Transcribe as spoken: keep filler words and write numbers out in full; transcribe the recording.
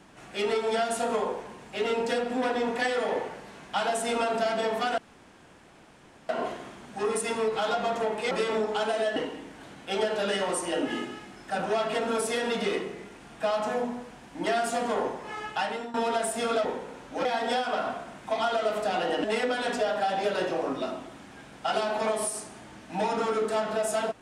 inin yasoto inin tenkuwanin kayro ala simantaɓen fana kurisinu alabato keɓemu alalane e ñantalayo siyandi kaduwa kendo siyandi je katu ñasoto anin mola siyola waya ñama ko ala laftala ñan nemanati a kaadi ala jogolla ala koros moɗolu tarta san